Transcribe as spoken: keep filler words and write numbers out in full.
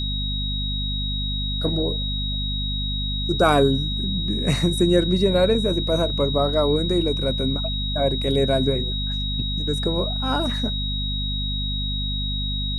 Como total, el señor millonario se hace pasar por vagabundo y lo tratan mal, a ver que él era el dueño. Y no es como, ah,